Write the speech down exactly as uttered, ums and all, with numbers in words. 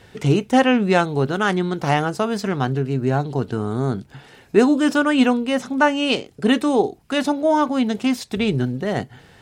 데이터를 위한 거든 아니면 다양한 서비스를 만들기 위한 거든 외국에서는 이런 게 상당히 그래도 꽤 성공하고 있는 케이스들이 있는데